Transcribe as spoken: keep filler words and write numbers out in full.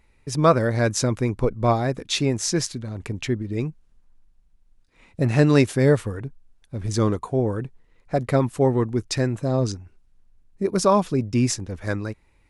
His mother had something put by that she insisted on contributing, and Henley Fairford, of his own accord, had come forward with ten thousand. It was awfully decent of Henley,